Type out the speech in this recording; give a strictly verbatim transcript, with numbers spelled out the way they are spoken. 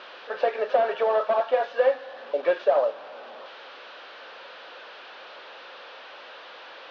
for taking the time to join our podcast today, and good selling.